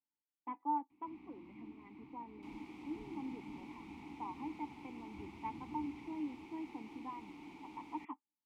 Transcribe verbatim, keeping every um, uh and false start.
ตั๊กก็ต้องฝืนไปทำงานทุกวันเลยไม่มีวันหยุดเลยค่ะต่อให้จะเป็นวันหยุดตั๊กก็ต้องช่วยช่วยคนที่บ้านค่ะตั๊กก็ขับ